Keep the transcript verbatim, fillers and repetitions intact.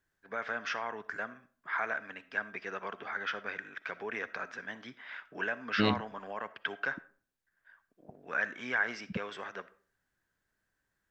وبقى فاهم شعره اتلم حلق من الجنب كده برضو حاجة شبه الكابوريا بتاعت زمان دي، ولم شعره مم. من ورا بتوكة، وقال ايه عايز يتجوز واحدة